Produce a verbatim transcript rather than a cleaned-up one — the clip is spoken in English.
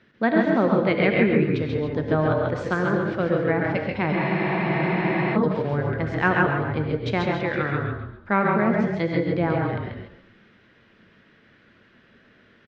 Let us hope that every region will develop the silent photographic pattern hope form as outlined in the chapter on progress and endowment.